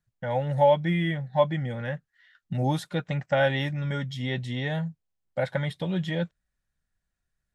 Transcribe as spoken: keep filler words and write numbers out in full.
É um hobby, hobby meu, né? Música tem que estar ali no meu dia a dia, praticamente todo dia.